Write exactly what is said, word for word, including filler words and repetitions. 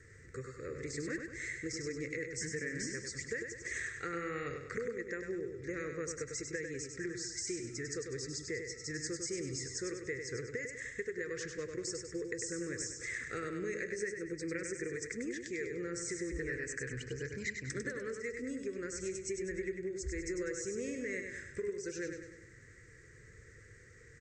в резюме. Мы сегодня это собираемся обсуждать. А, кроме того, для вас, как всегда, есть плюс семь девятьсот восемьдесят пять девятьсот семьдесят сорок пять сорок пять. Это для ваших вопросов по СМС. А, мы обязательно будем разыгрывать книжки. У нас сегодня... Давай расскажем, что за книжки. Да, у нас две книги. У нас есть Ирина Великовская «Дела семейные», проза же...